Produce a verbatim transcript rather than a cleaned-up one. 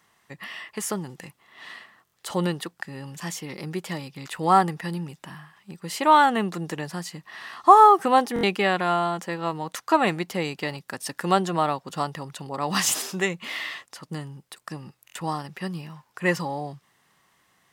했었는데 저는 조금 사실 엠비티아이 얘기를 좋아하는 편입니다. 이거 싫어하는 분들은 사실 아 그만 좀 얘기하라. 제가 뭐 툭하면 엠비티아이 얘기하니까 진짜 그만 좀 하라고 저한테 엄청 뭐라고 하시는데 저는 조금 좋아하는 편이에요. 그래서